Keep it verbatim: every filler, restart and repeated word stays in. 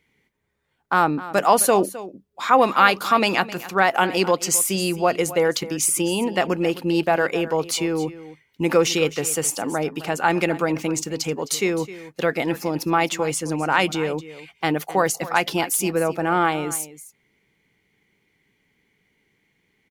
Um, but also, how am I coming at the threat unable to see what is there to be seen that would make me better able to negotiate this system, right? Because I'm going to bring things to the table too that are going to influence my choices and what I do. And of course, if I can't see with open eyes,